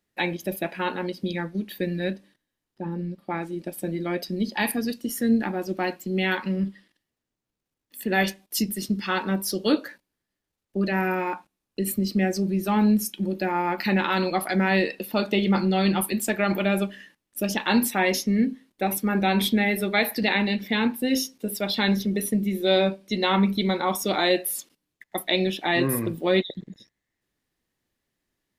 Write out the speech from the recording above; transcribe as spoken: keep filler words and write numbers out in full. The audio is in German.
eigentlich, dass der Partner mich mega gut findet, dann quasi, dass dann die Leute nicht eifersüchtig sind, aber sobald sie merken, vielleicht zieht sich ein Partner zurück oder ist nicht mehr so wie sonst oder, keine Ahnung, auf einmal folgt er jemandem Neuen auf Instagram oder so, solche Anzeichen, dass man dann schnell so, weißt du, der eine entfernt sich, das ist wahrscheinlich ein bisschen diese Dynamik, die man auch so als, auf Englisch als mm. avoidant